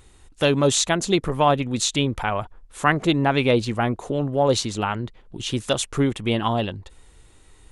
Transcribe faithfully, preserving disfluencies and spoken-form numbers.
Though most scantily provided with steam power, Franklin navigated round Cornwallis's Land, which he thus proved to be an island.